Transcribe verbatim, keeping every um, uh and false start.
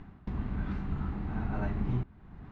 อะไรพี่